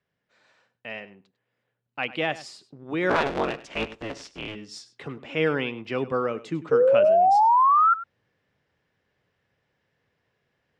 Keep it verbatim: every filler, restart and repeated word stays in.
And I guess where I want to take this is comparing Joe Burrow to Kirk Cousins.